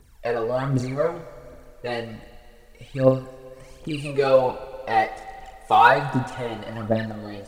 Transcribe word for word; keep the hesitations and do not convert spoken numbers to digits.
at alarm zero, then he'll he can go at five to ten in a random range.